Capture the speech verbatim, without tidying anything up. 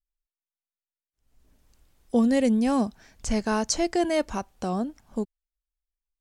오늘은요, 제가 최근에 봤던 혹